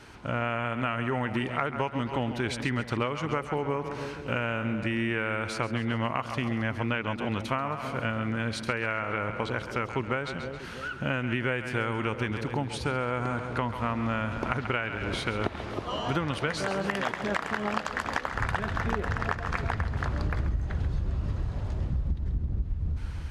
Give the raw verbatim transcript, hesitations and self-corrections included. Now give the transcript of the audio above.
Uh, nou, een jongen die uit Badmen komt is Timo Teloze bijvoorbeeld. Uh, die uh, staat nu nummer achttien van Nederland onder twaalf en is twee jaar uh, pas echt uh, goed bezig. En wie weet uh, hoe dat in de toekomst uh, kan gaan uh, uitbreiden. Dus uh, we doen ons best.